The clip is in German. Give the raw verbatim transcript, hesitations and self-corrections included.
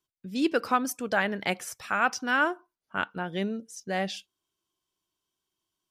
wie bekommst du deinen Ex-Partner, Partnerin slash